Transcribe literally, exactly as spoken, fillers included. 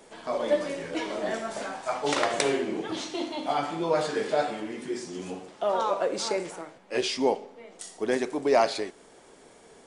How are you, my dear? Oh, I'm very new. Ah, you know what? Should I start in reface you more? Oh, it's shame, sir. Eh, sure. Could I just put my shame?